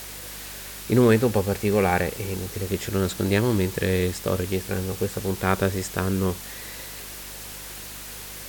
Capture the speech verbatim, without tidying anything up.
in un momento un po' particolare, è inutile che ce lo nascondiamo, mentre sto registrando questa puntata si stanno